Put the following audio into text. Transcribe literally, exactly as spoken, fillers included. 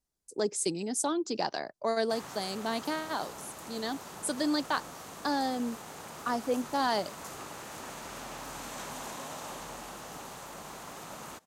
like singing a song together or like playing my cows, you know, something like that. Um, I think that